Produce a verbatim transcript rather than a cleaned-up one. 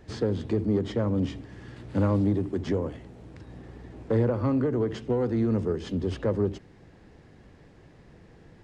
Says, give me a challenge, and I'll meet it with joy. They had a hunger to explore the universe and discover its